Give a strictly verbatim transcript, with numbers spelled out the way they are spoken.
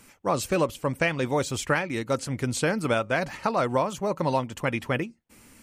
Ros Phillips from Family Voice Australia got some concerns about that. Hello, Ros. Welcome along to twenty twenty.